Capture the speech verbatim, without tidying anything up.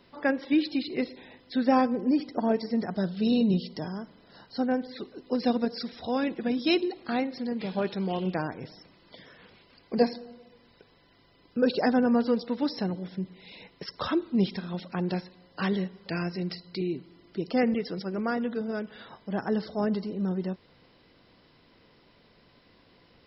Ganz wichtig ist zu sagen, nicht heute sind aber wenig da, sondern zu, uns darüber zu freuen, über jeden Einzelnen, der heute Morgen da ist. Und das möchte ich einfach nochmal so ins Bewusstsein rufen. Es kommt nicht darauf an, dass alle da sind, die wir kennen, die zu unserer Gemeinde gehören oder alle Freunde, die immer wieder